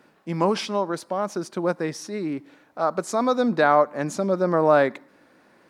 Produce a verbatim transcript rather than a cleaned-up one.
emotional responses to what they see, uh, but some of them doubt, and some of them are like,